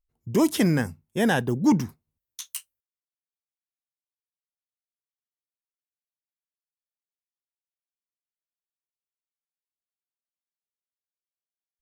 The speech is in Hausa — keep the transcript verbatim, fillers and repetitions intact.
Dokin nan yana da gudu.